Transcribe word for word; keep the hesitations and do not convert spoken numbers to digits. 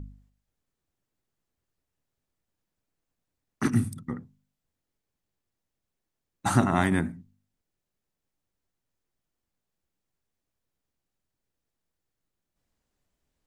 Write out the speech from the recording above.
Aynen.